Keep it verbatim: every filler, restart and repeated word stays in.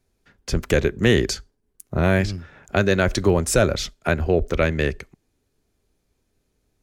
to get it made, right? Mm. And then I have to go and sell it and hope that I make